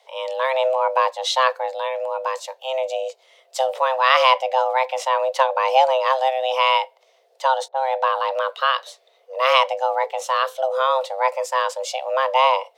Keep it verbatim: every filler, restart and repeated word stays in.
and learning more about your chakras, learning more about your energies, to the point where I had to go reconcile. When we talk about healing, I literally had told a story about like my pops, and I had to go reconcile. I flew home to reconcile some shit with my dad.